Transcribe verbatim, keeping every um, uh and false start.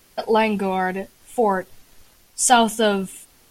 Landguard Fort, south of